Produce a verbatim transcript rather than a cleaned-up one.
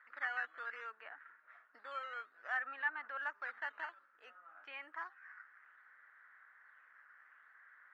Driver चोरी हो गया। दो अर्मिला में दो लाख पैसा था, एक चेन था।